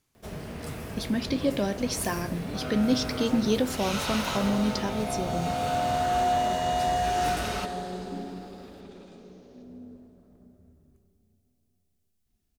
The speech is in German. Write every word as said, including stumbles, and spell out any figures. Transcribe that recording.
Ich möchte hier deutlich sagen, ich bin nicht gegen jede Form von Kommunitarisierung.